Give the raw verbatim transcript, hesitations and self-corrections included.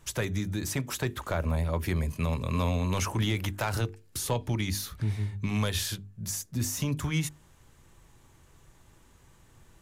gostei de, de, sempre gostei de tocar, não é? Obviamente, não, não, não escolhi a guitarra só por isso, uhum. mas de, de, sinto isso.